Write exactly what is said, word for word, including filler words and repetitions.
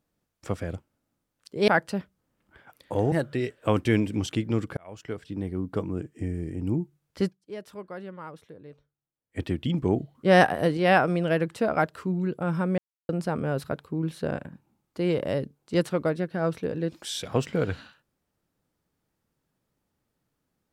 forfatter? Det er fakta. Og, ja, det, og det er måske ikke noget, du kan afsløre, fordi den ikke er udkommet øh, endnu. Det, jeg tror godt, jeg må afsløre lidt. Ja, det er jo din bog. Ja, ja, og min redaktør er ret cool, og ham jeg har den sammen er også ret cool, så det er, jeg tror godt, jeg kan afsløre lidt. Så afslør det.